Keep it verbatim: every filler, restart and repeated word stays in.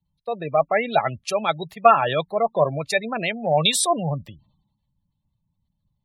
ତ ଦେବା ପାଇଁ ଲାଞ୍ଚ ମାଗୁଥିବା ଆୟକର କର୍ମଚାରୀମାନେ ମଣିଷ ନୁହନ୍ତି।